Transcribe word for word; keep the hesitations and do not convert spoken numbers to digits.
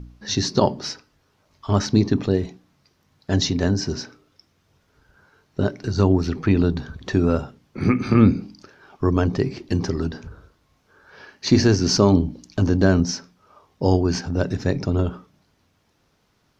She stops, asks me to play, and she dances. That is always a prelude to a romantic interlude. She says the song and the dance always have that effect on her.